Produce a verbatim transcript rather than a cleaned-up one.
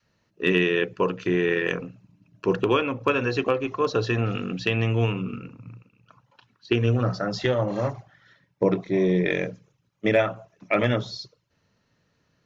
eh, porque, porque, bueno, pueden decir cualquier cosa sin, sin, ningún, sin ninguna sanción, ¿no? Porque, mira, al menos